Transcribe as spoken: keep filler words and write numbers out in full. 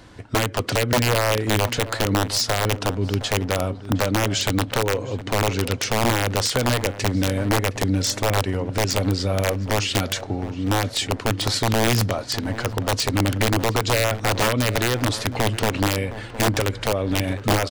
najpotrebnija i očekujem od savjeta budućeg da, da najviše na to položi računa, a da sve negativne, negativne stvari vezane za bošnjačku naciju Republike Srbije izbaci, nekako baci na marginu događaja, a da one vrijednosti kulturne, intelektualne